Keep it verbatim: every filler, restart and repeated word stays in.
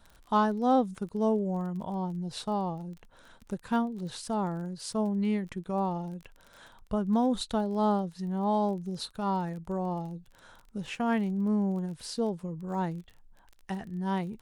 I love the glowworm on the sod, the countless stars so near to God, but most I loved in all the sky abroad the shining moon of silver bright at night.